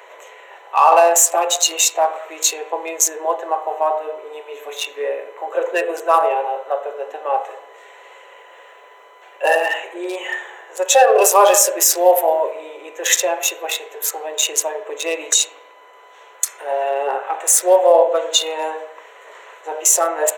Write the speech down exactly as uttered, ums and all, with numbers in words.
Ale stać gdzieś tak, wiecie, pomiędzy młotem a kowadłem i nie mieć właściwie konkretnego zdania na, na pewne tematy. E, I zacząłem rozważać sobie słowo i, i też chciałem się właśnie tym słowem dzisiaj z wami podzielić. E, a to słowo będzie zapisane w